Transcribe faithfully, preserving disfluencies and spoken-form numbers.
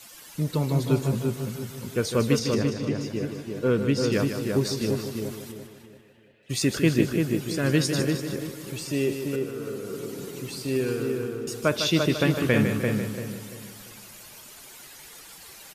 Une tendance de fond, qu'elle soit baissière, euh, baissière, haussière. Tu sais trader, tu sais investir, tu sais, euh, tu sais euh, dispatcher tes time frames.